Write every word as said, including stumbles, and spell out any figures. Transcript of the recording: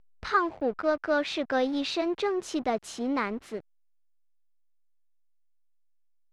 胖虎哥哥是个一身正气的奇男子。